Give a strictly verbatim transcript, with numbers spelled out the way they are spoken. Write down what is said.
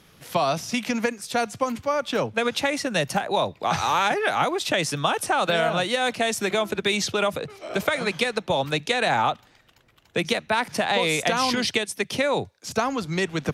fuss, he convinced Chad Sponge Barchill. They were chasing their tail. Well, I, I I was chasing my tail there. Yeah. I'm like, yeah, okay, so they're going for the B split off. The fact that they get the bomb, they get out, they get back to A, well, Stavn, and Sjuush gets the kill. Stavn was mid with the